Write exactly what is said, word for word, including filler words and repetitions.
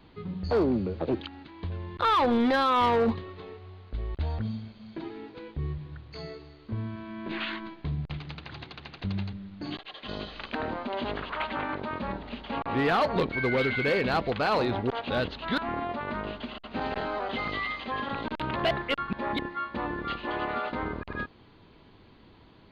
Oh no! The outlook for the weather today in Apple Valley is... That's good.